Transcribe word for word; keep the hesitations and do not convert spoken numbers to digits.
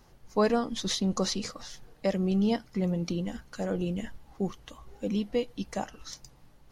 Fueron sus cinco hijos: Herminia, Clementina, Carolina, Justo, Felipe y Carlos.